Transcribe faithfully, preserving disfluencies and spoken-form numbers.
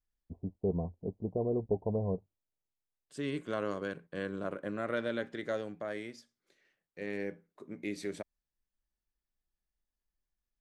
el sistema. Explícamelo un poco mejor. Sí, claro, a ver, en, la- en una red eléctrica de un país, eh, y si